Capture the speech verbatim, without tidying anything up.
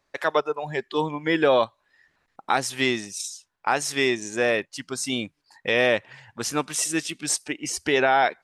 acaba dando um retorno melhor. Às vezes. Às vezes, é. Tipo assim, é. Você não precisa, tipo, espe- esperar.